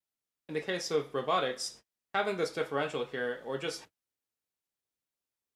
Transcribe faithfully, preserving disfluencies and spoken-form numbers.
in the case of robotics, having this differential here, or just